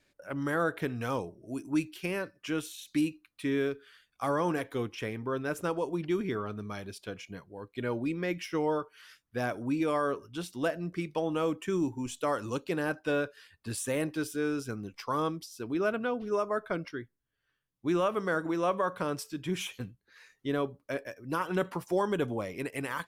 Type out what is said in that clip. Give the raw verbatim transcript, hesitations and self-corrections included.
America know. We, we can't just speak to our own echo chamber, and that's not what we do here on the MeidasTouch Network. You know, we make sure that we are just letting people know, too, who start looking at the DeSantis's and the Trumps, and we let them know we love our country. We love America. We love our Constitution, you know, not in a performative way, in an